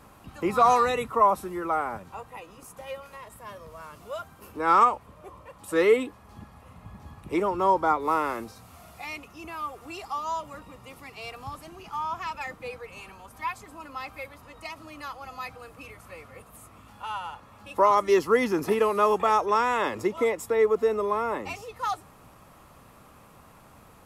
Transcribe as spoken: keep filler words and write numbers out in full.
He's line. already crossing your line. Okay, you stay on that side of the line. Whoop. No. See? He don't know about lines. And, you know, we all work with different animals, and we all have our favorite animals. Thrasher's one of my favorites, but definitely not one of Michael and Peter's favorites. Uh, For obvious reasons, he don't know about lines. He well, can't stay within the lines. And he calls...